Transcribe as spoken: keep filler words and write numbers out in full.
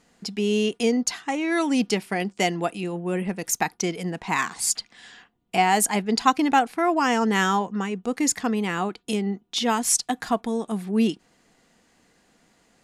to be entirely different than what you would have expected in the past. As I've been talking about for a while now, my book is coming out in just a couple of weeks.